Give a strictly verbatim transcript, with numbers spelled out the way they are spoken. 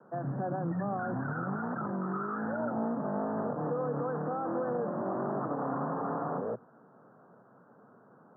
Head on five. Going, going sideways.